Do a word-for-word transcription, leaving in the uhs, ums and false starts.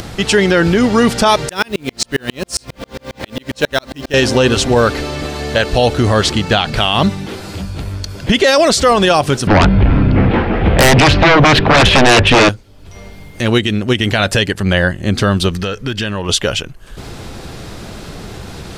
featuring their new rooftop dining experience. And you can check out P K's latest work at paul kuharsky dot com. P K, I want to start on the offensive line. And just throw this question at you. And we can we can kind of take it from there in terms of the, the general discussion.